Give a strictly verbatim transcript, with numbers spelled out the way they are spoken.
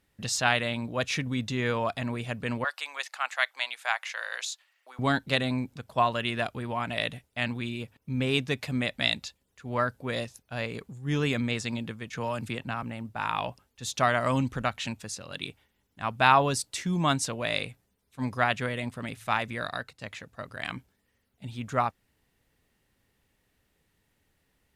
deciding what should we do, and we had been working with contract manufacturers. We weren't getting the quality that we wanted, and we made the commitment to work with a really amazing individual in Vietnam named Bao to start our own production facility. Now, Bao was two months away from graduating from a five-year architecture program, and he dropped